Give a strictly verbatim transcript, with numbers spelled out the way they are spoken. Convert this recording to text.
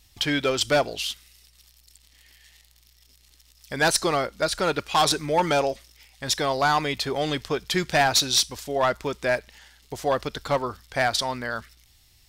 to those bevels. And that's going to that's going to deposit more metal, and it's going to allow me to only put two passes before I put that before I put the cover pass on there.